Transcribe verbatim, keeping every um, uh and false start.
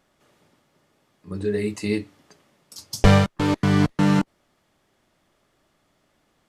Modulated